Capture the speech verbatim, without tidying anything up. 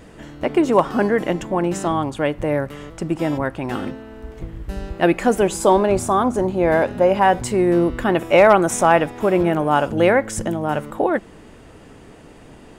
That gives you one hundred twenty songs right there to begin working on. Now, because there's so many songs in here, they had to kind of err on the side of putting in a lot of lyrics and a lot of chords.